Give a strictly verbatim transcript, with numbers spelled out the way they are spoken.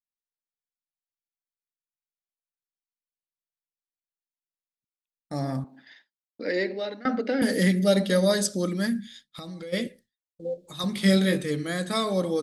हाँ। तो एक बार ना पता है, एक बार क्या हुआ स्कूल में, हम गए तो हम खेल रहे थे, मैं था और वो